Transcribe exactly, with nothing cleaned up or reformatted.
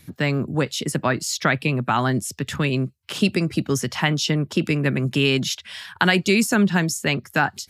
something which is about striking a balance between keeping people's attention, keeping them engaged. And I do sometimes think that